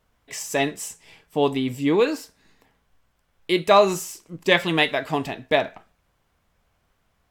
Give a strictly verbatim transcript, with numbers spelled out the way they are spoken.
sense for the viewers, it does definitely make that content better.